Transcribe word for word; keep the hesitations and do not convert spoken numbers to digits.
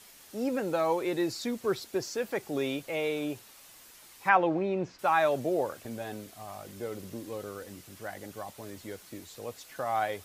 even though it is super specifically a Halloween style board. And then uh, go to the bootloader and you can drag and drop one of these U F twos. So let's try